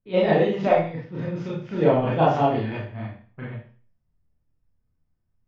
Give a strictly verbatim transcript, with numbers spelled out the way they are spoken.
原来的印象是是自由很大差别的，哎，对，